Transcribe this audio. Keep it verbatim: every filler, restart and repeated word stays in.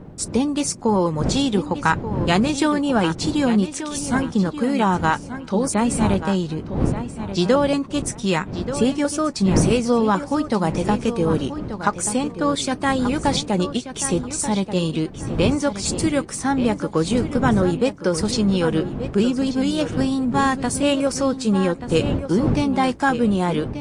ステンレス鋼を用いるほか、屋根上にはいち両につきさん機のクーラーが搭載されている。自動連結機や制御装置の製造はフォイトが手掛けており、各戦闘車体床下にいっ機設置されている連続出力さんびゃくごじゅうキューバのイベット素子による ブイブイブイエフ インバータ制御装置によって運転台下部にある